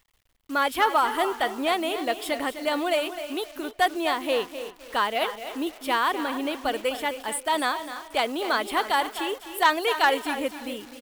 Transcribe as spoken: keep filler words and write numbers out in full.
माझ्या वाहन तज्ज्ञाने लक्ष घातल्यामुळे मी कृतज्ञ आहे, कारण मी चार महिने परदेशात असताना त्यांनी माझ्या कारची चांगली काळजी घेतली.